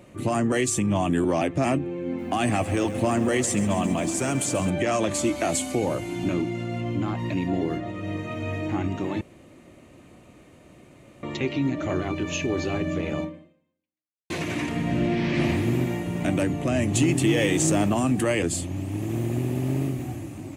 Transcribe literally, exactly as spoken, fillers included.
Climb racing on your iPad? I have hill climb racing on my Samsung Galaxy S four. No, not anymore. I'm going. Taking a car out of Shoreside Vale. And I'm playing G T A San Andreas.